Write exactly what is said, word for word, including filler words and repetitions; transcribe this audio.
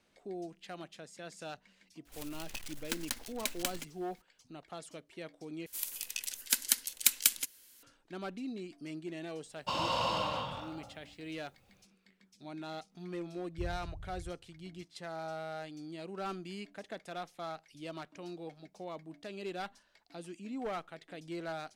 kuu chama cha siasa Ipona kibaini kuwa uwazi huo unapaswa pia kuonyesha na madini mengine yanayosafirishwa kinyume cha sheria. Mwanamume mmoja mkazi wa kijiji cha Nyarurambi katika tarafa ya Matongo mkoa wa Butanyerera azuiliwa katika jela